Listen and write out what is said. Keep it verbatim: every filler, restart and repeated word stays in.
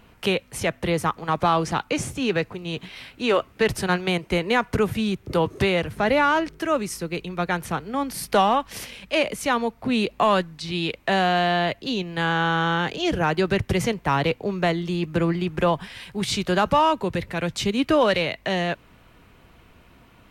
che si è presa una pausa estiva e quindi io personalmente ne approfitto per fare altro, visto che in vacanza non sto, e siamo qui oggi eh, in, uh, in radio per presentare un bel libro, un libro uscito da poco per Carocci Editore, eh,